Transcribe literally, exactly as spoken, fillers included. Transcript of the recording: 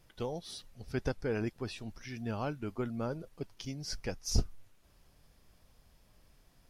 inductance, on fait appel à l'équation plus générale de Goldman-Hodgkin-Katz.